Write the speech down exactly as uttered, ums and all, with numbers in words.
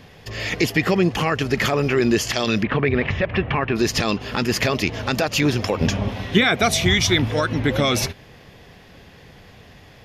It's becoming part of the calendar in this town and becoming an accepted part of this town and this county, and that to you is important. Yeah, that's hugely important because